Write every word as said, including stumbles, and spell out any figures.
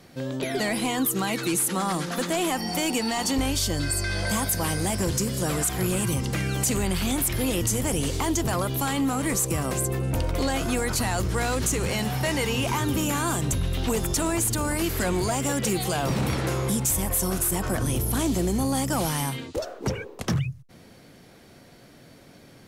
Their hands might be small, but they have big imaginations. That's why Lego Duplo was created, to enhance creativity and develop fine motor skills. Let your child grow to infinity and beyond with Toy Story from Lego Duplo. Each set sold separately. Find them in the Lego aisle.